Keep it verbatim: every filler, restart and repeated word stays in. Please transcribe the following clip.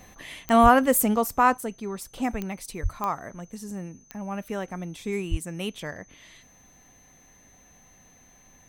And a lot of the single spots, like you were camping next to your car. I'm like, this isn't, I don't want to feel like I'm in trees and nature.